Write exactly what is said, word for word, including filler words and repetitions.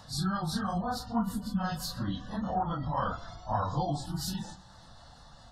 zero zero West one hundred fifty-ninth Street in Orland Park. Our goal is to exceed